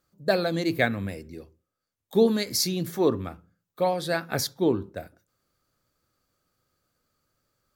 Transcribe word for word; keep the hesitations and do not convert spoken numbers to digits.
dall'americano medio. Come si informa? Cosa ascolta?